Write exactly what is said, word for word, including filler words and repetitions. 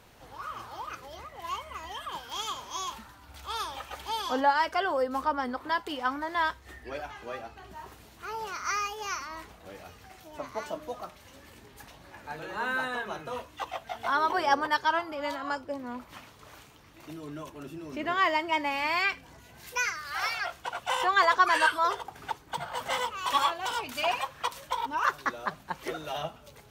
Wala ay kaluoy mga kamanok na piang na na. Way ah, way ah. Aya, aya ah. Way ah. Sampok, sampok ah. Ano bato, bato. Ah, maboy, amo na karon di na na mag ano. Sinuno, kuno sinuno. Sino ngalan ka ne? Na. Sino ngalan ka manok mo? Wala pwede. No? Wala. Wala.